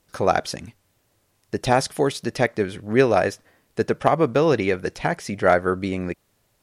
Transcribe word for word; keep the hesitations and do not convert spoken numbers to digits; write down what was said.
collapsing. The task force detectives realized that the probability of the taxi driver being the